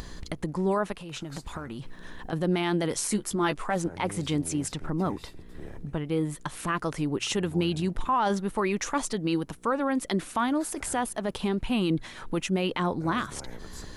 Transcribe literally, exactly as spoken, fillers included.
at the glorification of the party, of the man that it suits my present exigencies to promote. But it is a faculty which should have made you pause before you trusted me with the furtherance and final success of a campaign which may outlast.